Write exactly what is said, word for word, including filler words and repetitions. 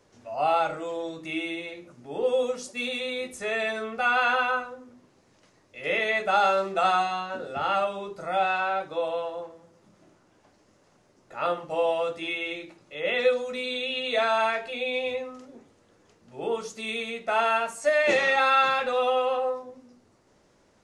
Barrutik bustitzen da, edan da lautrago. Kanpotik euriakin, bustita zeharo.